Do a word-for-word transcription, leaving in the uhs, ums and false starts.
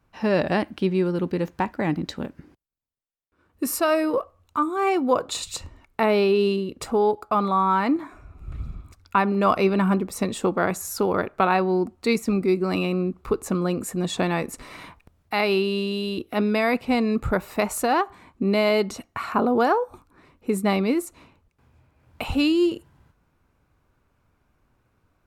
her give you a little bit of background into it. So I watched a talk online. I'm not even one hundred percent sure where I saw it, but I will do some Googling and put some links in the show notes. A American professor, Ned Hallowell, his name is, he